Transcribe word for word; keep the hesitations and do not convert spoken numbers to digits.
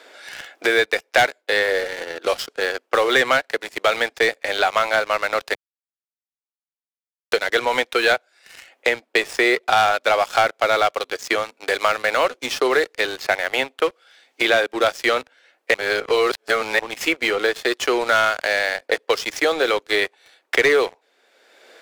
de detectar eh, los eh, problemas que principalmente en la manga del Mar Menor tenían. En aquel momento ya empecé a trabajar para la protección del Mar Menor y sobre el saneamiento y la depuración en el municipio. Les he hecho una eh, exposición de lo que creo